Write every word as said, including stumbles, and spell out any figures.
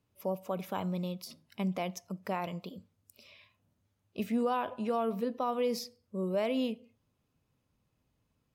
for forty-five minutes, and that's a guarantee. If you are your willpower is very